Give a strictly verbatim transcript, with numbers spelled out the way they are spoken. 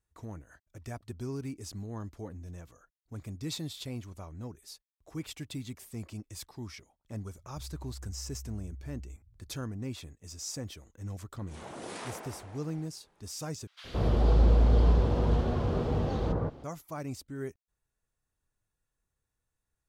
Corner, adaptability is more important than ever. When conditions change without notice, quick strategic thinking is crucial. And with obstacles consistently impending, determination is essential in overcoming them. It's this willingness, decisive... Our fighting spirit